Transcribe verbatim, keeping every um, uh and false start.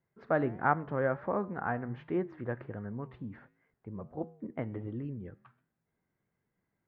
Die kurzweiligen Abenteuer folgen einem stets wiederkehrenden Motiv: dem abrupten Ende der Linie.